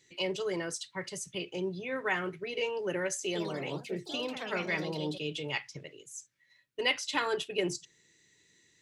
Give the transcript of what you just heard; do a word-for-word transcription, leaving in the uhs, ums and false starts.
Angelenos to participate in year-round reading, literacy, and learning through themed programming and engaging activities. The next challenge begins